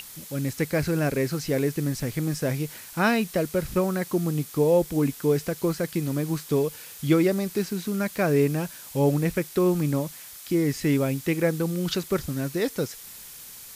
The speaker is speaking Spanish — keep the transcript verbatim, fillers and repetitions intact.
o en este caso en las redes sociales de mensaje a mensaje, ay, tal persona comunicó o publicó esta cosa que no me gustó, y obviamente eso es una cadena o un efecto dominó que se va integrando muchas personas de estas.